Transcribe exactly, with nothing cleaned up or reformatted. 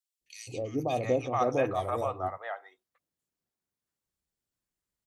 هي دي عربية هتجيب كهربا عربية والّا عربية كهربا والّا عادية؟ عربية عادية؟